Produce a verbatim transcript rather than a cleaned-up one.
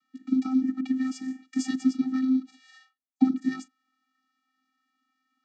und dann über diverse Gesetzesnovellen und erst